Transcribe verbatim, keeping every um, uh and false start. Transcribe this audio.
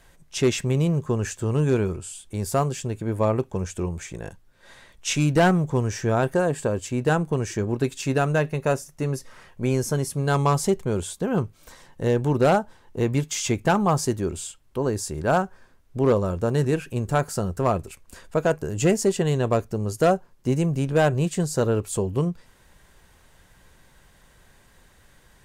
Çeşmenin konuştuğunu görüyoruz. İnsan dışındaki bir varlık konuşturulmuş yine. Çiğdem konuşuyor arkadaşlar. Çiğdem konuşuyor. Buradaki çiğdem derken kastettiğimiz bir insan isminden bahsetmiyoruz, değil mi? Ee, burada e, bir çiçekten bahsediyoruz. Dolayısıyla buralarda nedir? İntihak sanatı vardır. Fakat C seçeneğine baktığımızda dedim Dilber niçin sararıp soldun?